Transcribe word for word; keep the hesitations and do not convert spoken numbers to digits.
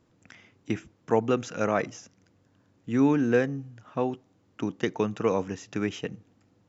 if problems arise you learn how to take control of the situation